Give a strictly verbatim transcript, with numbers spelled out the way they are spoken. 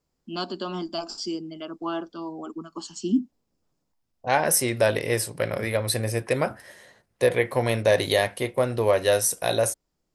No te tomes el taxi en el aeropuerto o alguna cosa así. Ah, sí, dale, eso. Bueno, digamos en ese tema, te recomendaría que cuando vayas a las